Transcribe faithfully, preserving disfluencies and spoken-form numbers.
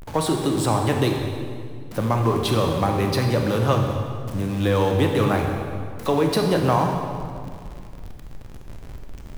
có sự tự do nhất định. Tấm bằng đội trưởng mang đến trách nhiệm lớn hơn, nhưng Leo biết điều này. Cậu ấy chấp nhận nó.